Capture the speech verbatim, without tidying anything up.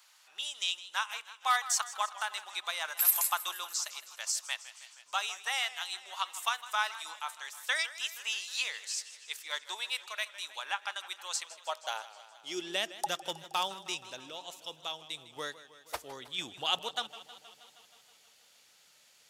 Meaning na ay part sa kwarta ni mong gibayaran na mapadulong sa investment. By then, ang imuhang fund value after thirty-three years, if you are doing it correctly, wala ka nang withdraw sa imong kwarta, you let the compounding, the law of compounding work for you. Moabot ang